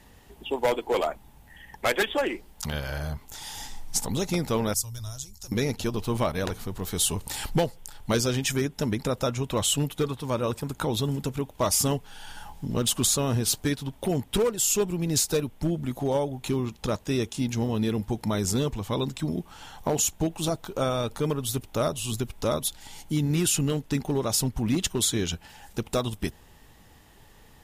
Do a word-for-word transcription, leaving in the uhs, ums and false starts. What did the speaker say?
Sou Valdo Colares. Mas é isso aí. É. Estamos aqui então nessa homenagem também aqui ao doutor Varela, que foi professor. Bom, mas a gente veio também tratar de outro assunto, né, doutor Varela, que anda causando muita preocupação, uma discussão a respeito do controle sobre o Ministério Público, algo que eu tratei aqui de uma maneira um pouco mais ampla, falando que o, aos poucos a, a Câmara dos Deputados, os deputados, e nisso não tem coloração política, ou seja, deputado do P T,